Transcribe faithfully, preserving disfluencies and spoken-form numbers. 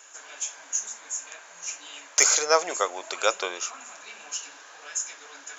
ты хреновню как будто готовишь